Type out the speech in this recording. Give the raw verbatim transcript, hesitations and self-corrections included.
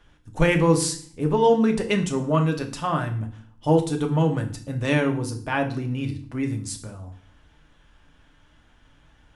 The Quabos, able only to enter one at a time, halted a moment, and there was a badly needed breathing spell.